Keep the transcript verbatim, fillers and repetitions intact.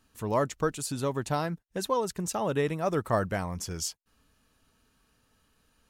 for large purchases over time, as well as consolidating other card balances.